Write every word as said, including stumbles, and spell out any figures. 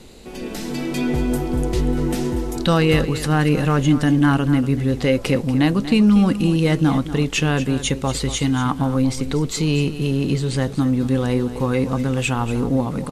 To je u stvari rođendan Narodne biblioteke u Negotinu i jedna od priča biće posvećena ovoj instituciji i izuzetnom jubileju koji obeležavaju u ovoj godini.